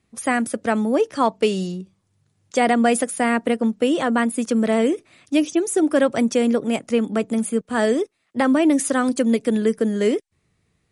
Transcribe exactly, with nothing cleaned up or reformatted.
สามสิบประมุยขอปีจะดำไปศึกษาประกมปีอาบานซีจมรือยังย้ำซุ่มกระรบอันเจนลูกเนตเตรียมใบหนังสือเผยดำไปหนังสรองจมนึกกันลือกันลือ